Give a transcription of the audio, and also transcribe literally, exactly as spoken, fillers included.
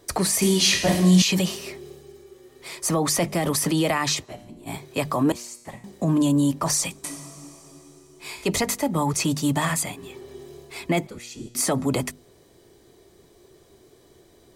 Zkusíš první švih. Svou sekeru svíráš pevně, jako mistr umění kosit. Ti před tebou cítí bázeň. Netuší, co bude